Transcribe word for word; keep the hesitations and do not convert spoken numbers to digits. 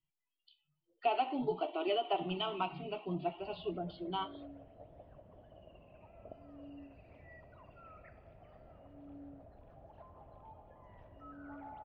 Cada convocatòria determina el màxim de contractes a subvencionar.